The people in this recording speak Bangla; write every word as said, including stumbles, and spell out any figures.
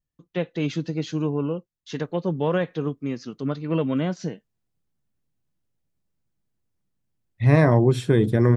ছোট্ট একটা ইস্যু থেকে শুরু হলো, সেটা কত বড় একটা রূপ নিয়েছিল, তোমার কি এগুলো মনে আছে? হ্যাঁ, অবশ্যই। কেন